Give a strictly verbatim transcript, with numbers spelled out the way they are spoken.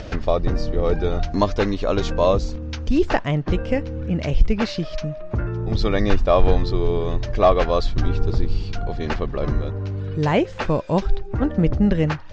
Im Fahrdienst wie heute. Macht eigentlich alles Spaß. Tiefe Einblicke in echte Geschichten. Umso länger ich da war, umso klarer war es für mich, dass ich auf jeden Fall bleiben werde. Live vor Ort und mittendrin.